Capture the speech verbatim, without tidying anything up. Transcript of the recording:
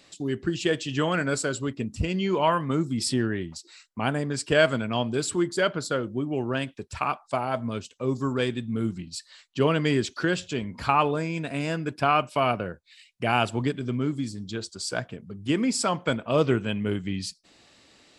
We appreciate you joining us as we continue our movie series. My name is Kevin, and on this week's episode, we will rank the top five most overrated movies. Joining me is Christian, Colleen, and the Toddfather. Guys, we'll get to the movies in just a second, but give me something other than movies